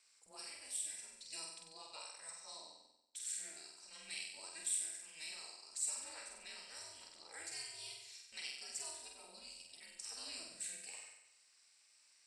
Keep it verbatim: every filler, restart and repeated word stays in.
国内的学生比较多吧，然后就是可能美国的学生没有，相对来说没有那么多，而且你每个教学楼里面它都有日改，